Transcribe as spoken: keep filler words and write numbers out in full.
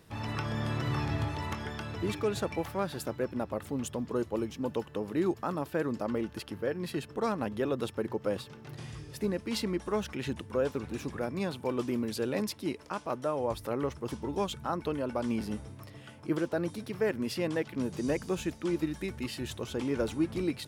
Δύσκολες αποφάσεις θα πρέπει να πάρθουν στον προϋπολογισμό του Οκτωβρίου, αναφέρουν τα μέλη της κυβέρνησης, προαναγγέλλοντας περικοπές. Στην επίσημη πρόσκληση του Προέδρου της Ουκρανίας, Βολοντίμιρ Ζελένσκι, απαντά ο Αυστραλός Πρωθυπουργός Άντονι Αλμπανίζη. Η Βρετανική κυβέρνηση ενέκρινε την έκδοση του ιδρυτή της ιστοσελίδας Wikileaks